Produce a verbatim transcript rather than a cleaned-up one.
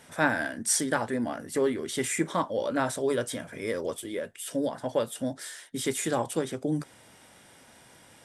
饭吃一大堆嘛，就有一些虚胖。我那时候为了减肥，我也从网上或者从一些渠道做一些功课。